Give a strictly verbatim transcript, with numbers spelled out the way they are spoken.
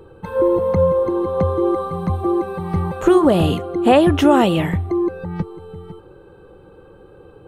ProWave hair dryer.